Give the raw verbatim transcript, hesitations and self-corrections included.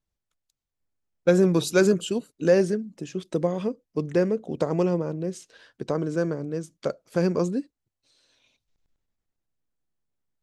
لازم بص لازم تشوف لازم تشوف طباعها قدامك وتعاملها مع الناس، بتعامل ازاي مع الناس، بتاع- فاهم قصدي؟